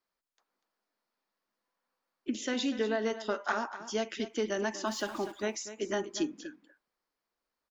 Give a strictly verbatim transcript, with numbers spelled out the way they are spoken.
Il s'agit de la lettre A diacritée d'un accent circonflexe et d'un tilde.